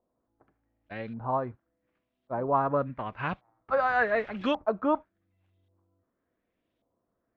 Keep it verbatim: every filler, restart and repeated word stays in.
Đèn thôi. Lại qua bên tòa tháp. Ê, ê, ê, ăn cướp, ăn cướp.